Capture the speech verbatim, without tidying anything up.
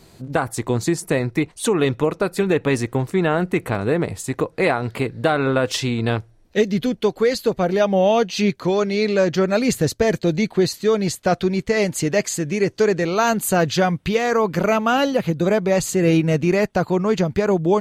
dazi consistenti sulle importazioni dai paesi confinanti, Canada e Messico, e anche dalla Cina. E di tutto questo parliamo oggi con il giornalista esperto di questioni statunitensi ed ex direttore dell'ANSA Giampiero Gramaglia, che dovrebbe essere in diretta con noi. Giampiero, buon